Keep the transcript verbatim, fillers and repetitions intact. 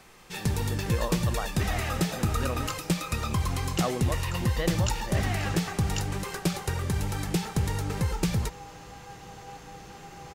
اه طلع بيراميدز اول ماتش وثاني ماتش هيقابل